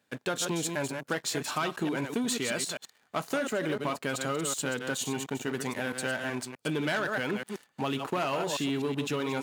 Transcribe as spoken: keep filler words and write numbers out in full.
a Dutch news and Brexit haiku enthusiast, our third regular podcast host, uh, Dutch news contributing editor and an American, Molly Quell. She will be joining us